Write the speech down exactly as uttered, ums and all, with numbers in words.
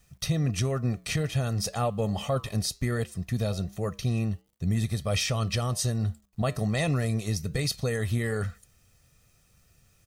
Tim Jordan Kirtan's album Heart and Spirit from two thousand fourteen. The music is by Sean Johnson. Michael Manring is the bass player here.